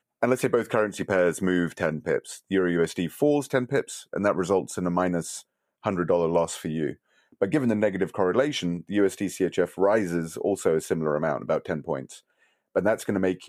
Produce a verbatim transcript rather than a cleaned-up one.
And let's say both currency pairs move ten pips. The Euro U S D falls ten pips, and that results in a minus one hundred dollars loss for you. But given the negative correlation, the U S D C H F rises also a similar amount, about ten points. But that's going to make